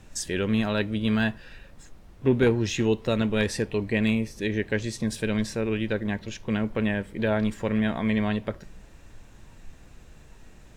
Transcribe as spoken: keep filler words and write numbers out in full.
svědomí, ale jak vidíme v průběhu života, nebo jestli je to geny, že každý s tím svědomím se rodí tak nějak trošku neúplně v ideální formě a minimálně pak